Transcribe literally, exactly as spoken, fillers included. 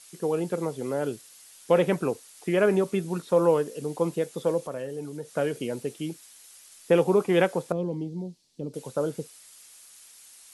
que vuelo internacional. Por ejemplo, si hubiera venido Pitbull solo, en un concierto solo para él, en un estadio gigante aquí, te lo juro que hubiera costado lo mismo que lo que costaba el festival.